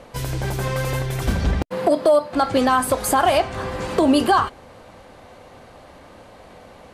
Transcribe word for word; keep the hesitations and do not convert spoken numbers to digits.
Utot na pinasok sa rep, tumiga.